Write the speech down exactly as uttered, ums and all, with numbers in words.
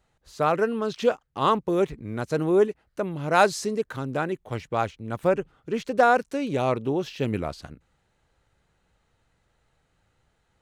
سالرن منٛز چھِ عام پٲٹھۍ نژن وٲلۍ تہٕ مہراز سٕنٛدِ خانٛدانٕکۍ خۄش باش نفر، رشتہٕ دار تہٕ یار دوس شٲمِل آسان۔